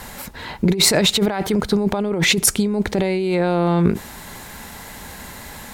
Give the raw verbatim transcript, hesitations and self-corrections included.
Když se ještě vrátím k tomu panu Rošickému, který